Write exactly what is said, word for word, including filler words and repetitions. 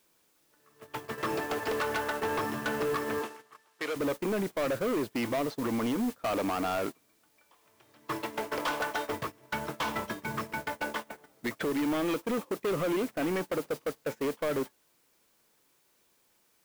பிரபல பின்னணி பாடகர் எஸ் பி பாலசுப்ரமணியம் காலமானார். விக்டோரியா மாநிலத்தில் ஹோட்டல்களில் தனிமைப்படுத்தப்பட்ட செயற்பாடு